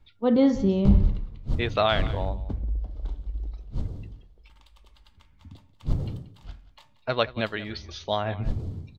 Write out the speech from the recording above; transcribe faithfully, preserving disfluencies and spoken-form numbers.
What is he? He's the Iron Golem. I've like never used the slime.